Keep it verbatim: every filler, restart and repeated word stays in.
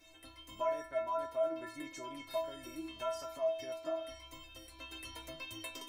बड़े पैमाने पर बिजली चोरी पकड़ ली, दस अफराद गिरफ्तार।